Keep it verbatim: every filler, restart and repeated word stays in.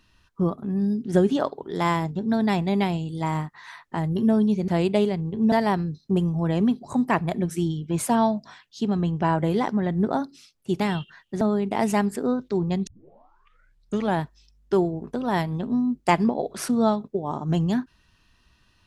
hướng, giới thiệu là những nơi này nơi này là à, những nơi như thế, thấy đây là những nơi làm mình hồi đấy mình cũng không cảm nhận được gì. Về sau khi mà mình vào đấy lại một lần nữa thì nào rồi đã giam giữ tù nhân, tức là tù tức là những cán bộ xưa của mình á.